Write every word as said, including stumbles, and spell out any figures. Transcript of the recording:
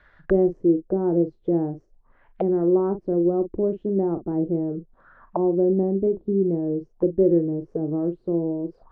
Bessie, God is just, and our lots are well portioned out by him, although none but he knows the bitterness of our souls.